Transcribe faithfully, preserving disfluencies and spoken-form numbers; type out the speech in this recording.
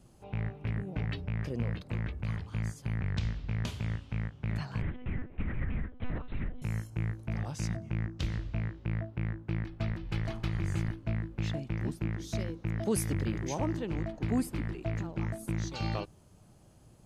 U trenutku glasanja. Glasanje. Šeit. Pusti. Šeit. Pusti priču. U ovom trenutku pusti priču.